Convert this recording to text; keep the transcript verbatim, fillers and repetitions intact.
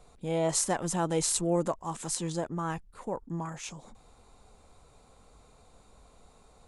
Yes, that was how they swore the officers at my court-martial.